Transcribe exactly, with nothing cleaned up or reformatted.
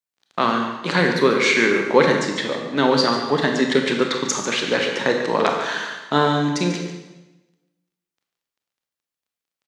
啊，一开始做的是国产汽车，那我想国产汽车值得吐槽的实在是太多了。嗯，今天